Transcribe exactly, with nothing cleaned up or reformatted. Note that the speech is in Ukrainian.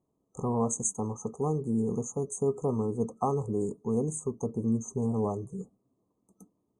Правова система Шотландії лишається окремою від Англії, Уельсу та Північної Ірландії.